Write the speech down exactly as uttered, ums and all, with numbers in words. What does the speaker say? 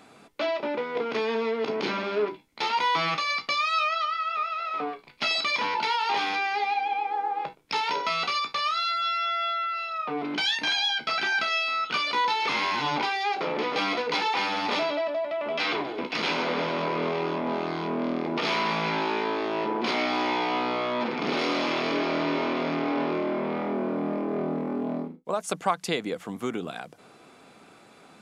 Well, that's the Proctavia from Voodoo Lab.